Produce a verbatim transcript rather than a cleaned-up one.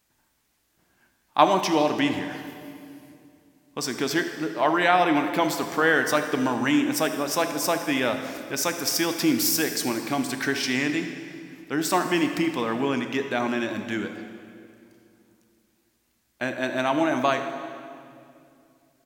I want you all to be here. Listen, because here, our reality when it comes to prayer, it's like the Marine. It's like it's like it's like the uh, it's like the SEAL Team Six when it comes to Christianity. There just aren't many people that are willing to get down in it and do it. And, and, and I want to invite